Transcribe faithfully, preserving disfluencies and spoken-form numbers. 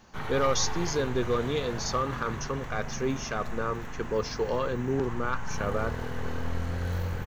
به راستی زندگانی انسان همچون قطره‌ای شبنم که با شعاع نور محو شود